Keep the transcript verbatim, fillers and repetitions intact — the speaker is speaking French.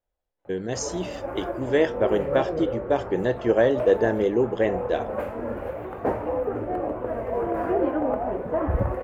Le massif est couvert par une partie du parc naturel d'Adamello Brenta.